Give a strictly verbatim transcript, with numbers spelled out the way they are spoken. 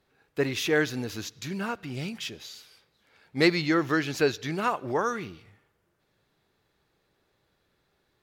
that he shares in this is, do not be anxious. Maybe your version says, do not worry.